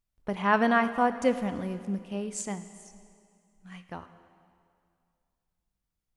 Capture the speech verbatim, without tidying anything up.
But haven't I thought differently of McKay since? My God.